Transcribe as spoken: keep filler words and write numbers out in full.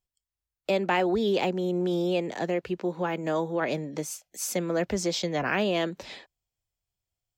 And by we, I mean me and other people who I know who are in this similar position that I am.